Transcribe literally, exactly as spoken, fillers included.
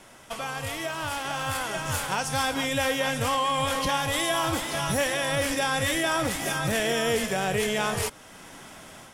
از قبیله نوکریم، هیدریم هیدریم